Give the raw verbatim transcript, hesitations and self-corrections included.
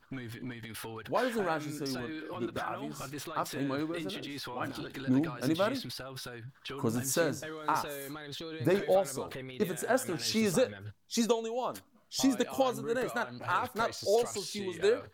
moving moving forward. Why doesn't Raja um, say so on the, the panel, I'd just like to introduce one. Let, let the guys Anybody? introduce themselves. So Jordan, because it says Everyone, so my name's Jordan, they also. If it's Esther, she is it. She's the only one. She's oh, the cause I'm of the name. It's not half. Not also she was there.